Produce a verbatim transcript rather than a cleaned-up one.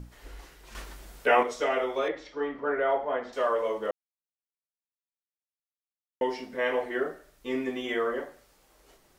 Down the side of the leg, screen printed Alpine Star logo. Motion panel here in the knee area.